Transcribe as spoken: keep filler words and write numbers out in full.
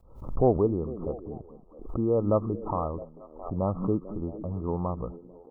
Poor William, said he, dear lovely child, he now sleeps with his angel mother.